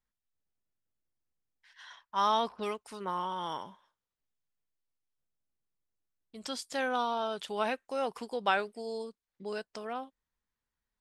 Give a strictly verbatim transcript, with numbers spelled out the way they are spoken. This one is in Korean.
아, 그렇구나. 인터스텔라 좋아했고요. 그거 말고 뭐였더라?